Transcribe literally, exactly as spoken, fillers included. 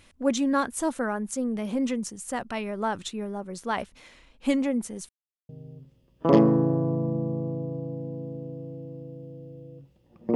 Would you not suffer on seeing the hindrances set by your love to your lover's life? Hindrances.